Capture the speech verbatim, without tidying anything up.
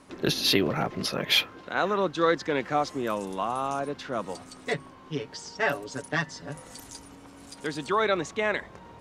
Just to see what happens next. That little droid's gonna cost me a lot of trouble. He excels at that, sir. There's a droid on the scanner.